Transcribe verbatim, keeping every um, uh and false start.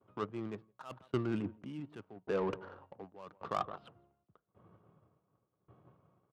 reviewing this absolutely beautiful build on World Crux.